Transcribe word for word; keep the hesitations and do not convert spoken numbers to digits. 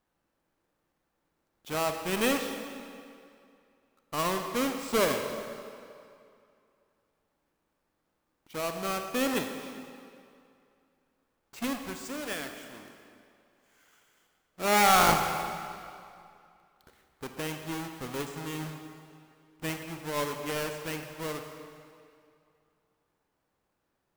Job finished? I don't think so. Job not finished. ten percent actually. Ah. But thank you for listening. Thank you for all the guests. Thank you for